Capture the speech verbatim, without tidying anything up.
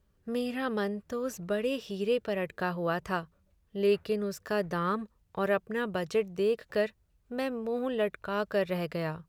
मेरा मन तो उस बड़े हीरे पर अटका हुआ था, लेकिन उसका दाम और अपना बजट देखकर मैं मुँह लटका कर रह गया।